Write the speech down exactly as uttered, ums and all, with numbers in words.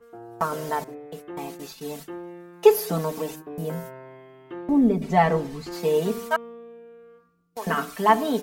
Panda Tecnici. Che sono questi? Un leggero buscetto, una claviccia